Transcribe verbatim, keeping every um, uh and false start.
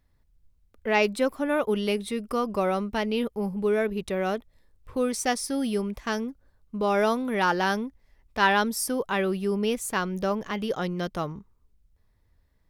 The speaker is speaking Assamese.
ৰাজ্যখনৰ উল্লেখযোগ্য গৰম পানীৰ উঁহবোৰৰ ভিতৰত ফুৰচাচু যুমথাং, বৰং ৰালাং, তাৰাম চু আৰু যুমে ছামডং আদি অন্যতম।